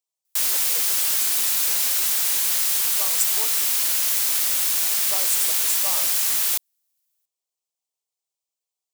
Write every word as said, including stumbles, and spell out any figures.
Господь, Ісуса Христа.